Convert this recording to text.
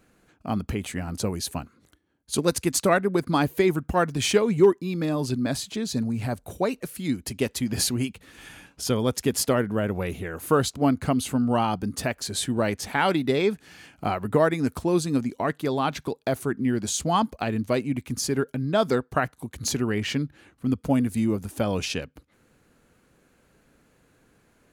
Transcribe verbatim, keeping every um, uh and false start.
on the Patreon. It's always fun. So let's get started with my favorite part of the show, your emails and messages, and we have quite a few to get to this week. So let's get started right away here. First one comes from Rob in Texas, who writes, "Howdy, Dave. Uh, regarding the closing of the archaeological effort near the swamp, I'd invite you to consider another practical consideration from the point of view of the fellowship.